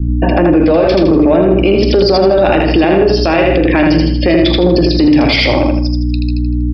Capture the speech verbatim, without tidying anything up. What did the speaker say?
hat an Bedeutung gewonnen, insbesondere als landesweit bekanntes Zentrum des Wintersports.